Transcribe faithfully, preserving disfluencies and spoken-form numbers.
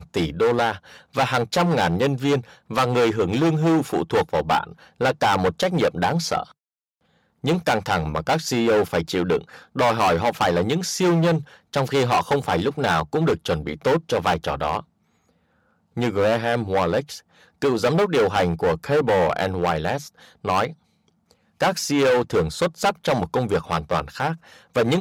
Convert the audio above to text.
tỷ đô la và hàng trăm ngàn nhân viên và người hưởng lương hưu phụ thuộc vào bạn là cả một trách nhiệm đáng sợ. Những căng thẳng mà các xê e ô phải chịu đựng đòi hỏi họ phải là những siêu nhân, trong khi họ không phải lúc nào cũng được chuẩn bị tốt cho vai trò đó. Như Graham Wallace, cựu giám đốc điều hành của Cable and Wireless, nói, các xê e ô thường xuất sắc trong một công việc hoàn toàn khác, và những